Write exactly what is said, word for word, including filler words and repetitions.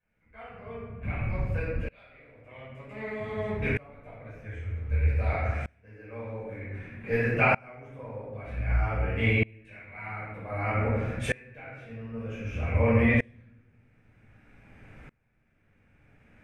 Desde luego que da gusto pasear, venir, charlar, tomar algo, sentarse en uno de sus salones.